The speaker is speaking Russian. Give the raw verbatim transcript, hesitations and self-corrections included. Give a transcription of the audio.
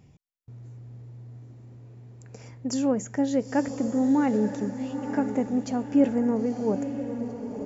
джой скажи как ты был маленьким и как ты отмечал первый новый год